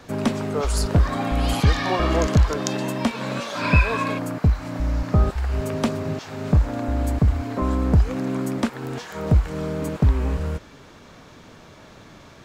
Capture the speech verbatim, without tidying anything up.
Кажется, всех можно, можно пройти. Можно.